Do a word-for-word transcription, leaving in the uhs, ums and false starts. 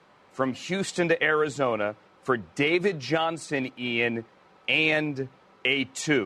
from Houston to Arizona for David Johnson, Ian, and a two.